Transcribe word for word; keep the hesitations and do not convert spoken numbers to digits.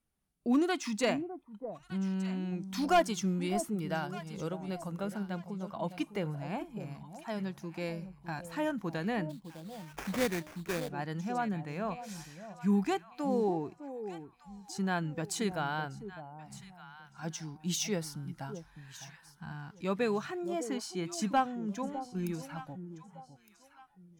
오늘의 주제, 음, 두 가지 준비했습니다. 예, 여러분의 건강상담 코너가 없기 때문에 예, 사연을 두 개, 아, 사연보다는 주제를 두 개 마련해왔는데요. 요게 또 지난 며칠간 아주 이슈였습니다. 아, 여배우 한예슬 씨의 지방종 의료 사고.